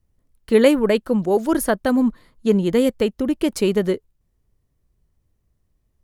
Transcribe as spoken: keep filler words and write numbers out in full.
கிளை உடைக்கும் ஒவ்வொரு சத்தமும் என் இதயத்தைத் துடிக்கச் செய்தது.